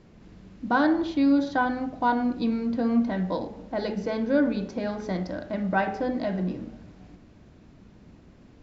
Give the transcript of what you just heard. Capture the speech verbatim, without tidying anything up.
Ban Siew San Kuan Im Tng Temple, Alexandra Retail Centre and Brighton Avenue